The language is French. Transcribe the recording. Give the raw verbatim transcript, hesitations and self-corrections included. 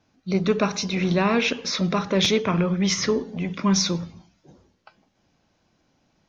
Les deux parties du village sont partagées par le ruisseau du Poinceau.